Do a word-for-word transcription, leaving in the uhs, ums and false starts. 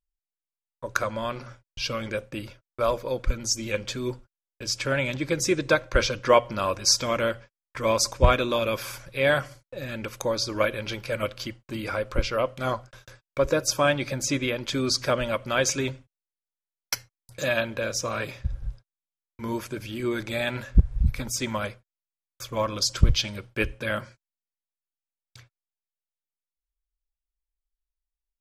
Oh, come on, showing that the valve opens, the N two is turning, and you can see the duct pressure drop now. The starter draws quite a lot of air, and of course the right engine cannot keep the high pressure up now. But that's fine, you can see the N two is coming up nicely. And as I move the view again, you can see my throttle is twitching a bit there.